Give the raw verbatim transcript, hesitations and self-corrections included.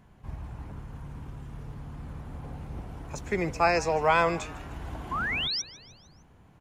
Has premium tyres all round.